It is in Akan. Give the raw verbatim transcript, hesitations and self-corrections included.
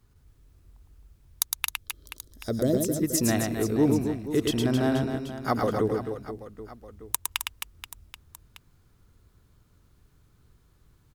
Abrante bi tena egum etunana abodo.